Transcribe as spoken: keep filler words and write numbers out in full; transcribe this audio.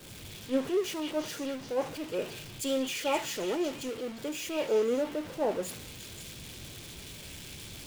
Ukraine সংকট শুরুর পর থেকে চীন সব সময় একটি উদ্দেশ্য ও নিরপেক্ষ অবস্থা